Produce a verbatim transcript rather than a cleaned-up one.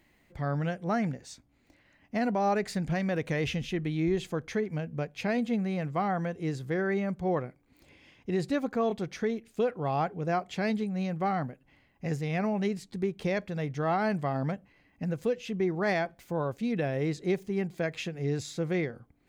permanent lameness. Antibiotics and pain medication should be used for treatment, but changing the environment is very important. It is difficult to treat foot rot without changing the environment, as the animal needs to be kept in a dry environment and the foot should be wrapped for a few days if the infection is severe.